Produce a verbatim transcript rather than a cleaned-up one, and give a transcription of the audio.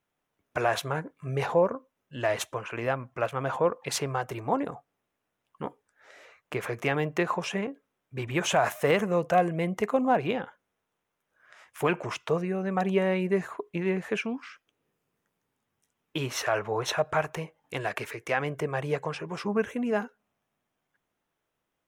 plasma mejor, la esponsalidad plasma mejor ese matrimonio, ¿no? Que efectivamente José vivió sacerdotalmente con María. Fue el custodio de María y de, y de Jesús, y salvo esa parte en la que efectivamente María conservó su virginidad,